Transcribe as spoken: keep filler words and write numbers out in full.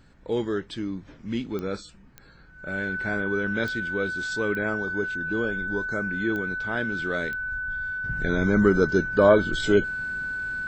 over to meet with us, uh, and kind of their message was to slow down with what you're doing. We'll come to you when the time is right. And I remember that the dogs were sort of